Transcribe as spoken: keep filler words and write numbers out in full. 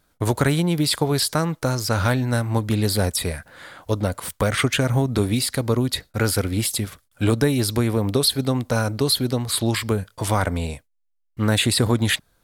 В Україні військовий стан та загальна мобілізація. Однак в першу чергу до війська беруть резервістів, людей із бойовим досвідом та досвідом служби в армії. Наші сьогоднішні